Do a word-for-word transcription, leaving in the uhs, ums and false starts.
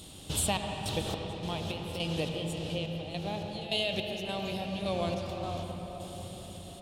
accept because it might be a thing that isn't here forever. Yeah, yeah, because now we have newer ones as well.